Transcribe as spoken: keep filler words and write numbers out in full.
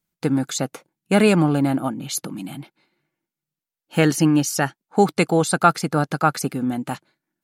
pettymykset ja riemullinen onnistuminen. Helsingissä huhtikuussa kaksituhattakaksikymmentä